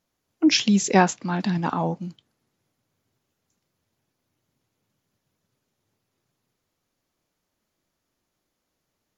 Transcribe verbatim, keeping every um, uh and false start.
und schließ erstmal deine Augen.